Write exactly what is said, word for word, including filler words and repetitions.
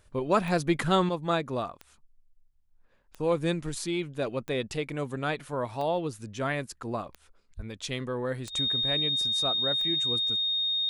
But what has become of my glove?" Thor then perceived that what they had taken overnight for a hall was the giant's glove, and the chamber where his two companions had sought refuge was the